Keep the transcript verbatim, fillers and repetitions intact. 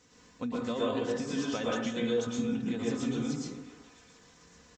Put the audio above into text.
Und ich glaube, dass diese beiden Spiele zu tun mit Rassismus